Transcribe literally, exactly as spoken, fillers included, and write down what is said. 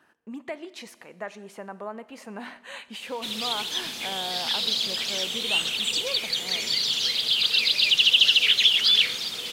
металлической, даже если она была написана еще на э, обычных э, деревянных инструментах.